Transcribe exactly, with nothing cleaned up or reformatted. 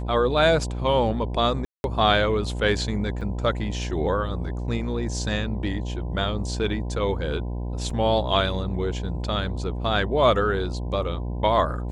Our last home upon the Ohio is facing the Kentucky shore on the cleanly sand beach of Mound City Towhead, a small island which in times of high water is but a bar.